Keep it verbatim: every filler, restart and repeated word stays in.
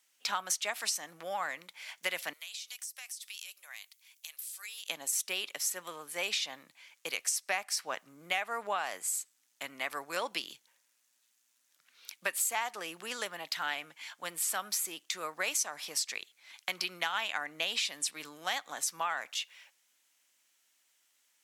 Thomas Jefferson warned that if a nation expects to be ignorant and free in a state of civilization, it expects what never was and never will be. But sadly, we live in a time when some seek to erase our history and deny our nation's relentless march